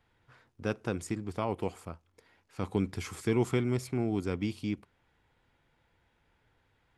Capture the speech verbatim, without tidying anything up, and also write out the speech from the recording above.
ده التمثيل بتاعه تحفة. فكنت شفت له فيلم اسمه ذا بي كيب.